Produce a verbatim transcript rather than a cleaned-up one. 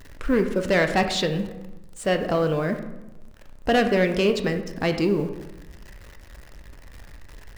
"Proof of their affection," said Elinor. "But of their engagement I do."